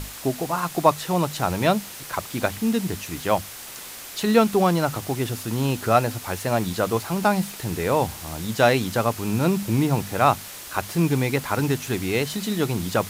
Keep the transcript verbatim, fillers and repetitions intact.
꼭 꼬박꼬박 채워넣지 않으면 갚기가 힘든 대출이죠. 칠 년 동안이나 갖고 계셨으니 그 안에서 발생한 이자도 상당했을 텐데요. 이자에 이자가 붙는 복리 형태라 같은 금액의 다른 대출에 비해 실질적인 이자